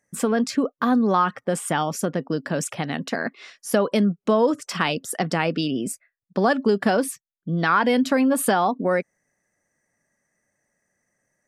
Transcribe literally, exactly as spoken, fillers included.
insulin to unlock the cell so the glucose can enter. So in both types of diabetes, blood glucose not entering the cell, we're